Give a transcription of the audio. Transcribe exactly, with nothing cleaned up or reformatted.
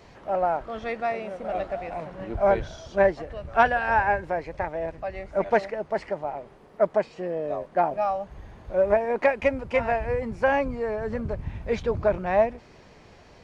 Olha lá. Com o joio vai em cima da cabeça, não é? Olha, veja, olha, veja, está a ver? Olha, é o peixe cavalo, é o peixe galo. Galo. Quem, quem ah. vai em desenho, este é um carneiro.